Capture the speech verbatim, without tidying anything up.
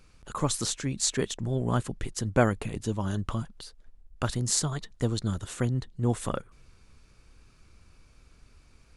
Across the street stretched more rifle pits and barricades of iron pipes, but in sight there was neither friend nor foe.